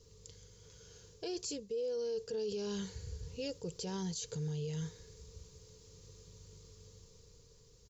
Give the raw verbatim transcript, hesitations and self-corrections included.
Эти белые края, якутяночка моя.